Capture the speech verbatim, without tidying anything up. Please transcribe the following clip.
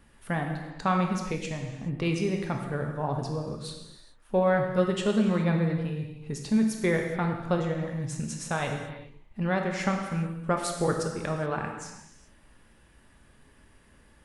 Friend, Tommy his patron, and Daisy the comforter of all his woes. For, though the children were younger than he, his timid spirit found pleasure in their innocent society, and rather shrunk from the rough sports of the elder lads.